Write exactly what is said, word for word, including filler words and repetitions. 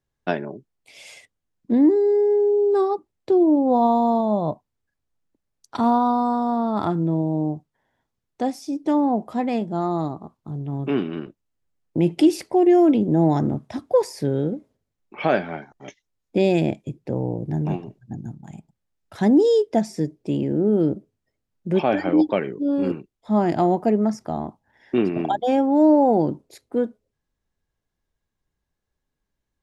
ないの？うーん、あとは、ああ、あの、私の彼が、あの、うんうん。メキシコ料理の、あの、タコスはいはいはい。で、えっと、なんだったかうん。な、名前。カニータスっていう豚はいはい、わかるよ。う肉、ん。はい、あ、わかりますか？そう、あうんれを作っ